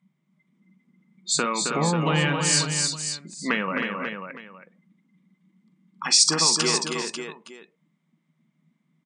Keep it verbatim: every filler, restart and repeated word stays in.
So, so four lance, lance melee. melee. melee. I still don't get, get, get, get.